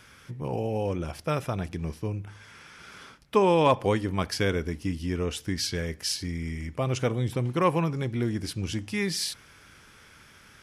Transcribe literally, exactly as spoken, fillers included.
Όλα αυτά θα ανακοινωθούν το απόγευμα, ξέρετε, εκεί γύρω στις έξι. Πάνω Σκαρβούνι στο μικρόφωνο, την επιλογή της μουσικής.